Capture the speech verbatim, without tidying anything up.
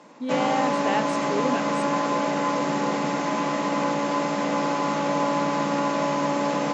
Yes, that's true enough.